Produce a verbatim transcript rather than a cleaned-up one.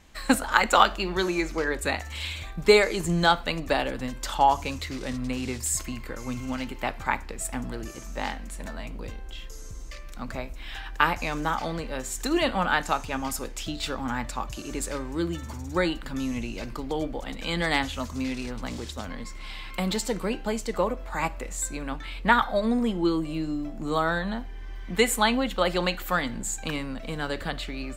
italki really is where it's at. There is nothing better than talking to a native speaker when you want to get that practice and really advance in a language. Okay, I am not only a student on italki, I'm also a teacher on italki. It is a really great community, a global and international community of language learners, and just a great place to go to practice. You know, not only will you learn this language, but like you'll make friends in in other countries.